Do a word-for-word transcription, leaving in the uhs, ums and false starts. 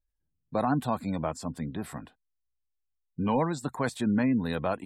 But I'm talking about something different. Nor is the question mainly about